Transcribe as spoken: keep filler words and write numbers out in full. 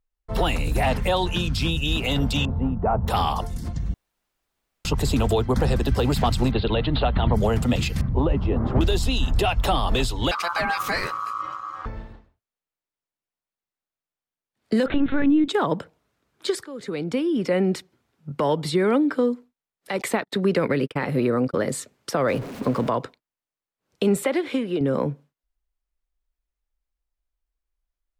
Playing at L E G E N D Z dot com. Casino void where prohibited. Play responsibly. Visit legends dot com for more information. Legends with a Z dot com is le- Looking for a new job? Just go to Indeed and Bob's your uncle. Except we don't really care who your uncle is. Sorry, Uncle Bob. Instead of who you know,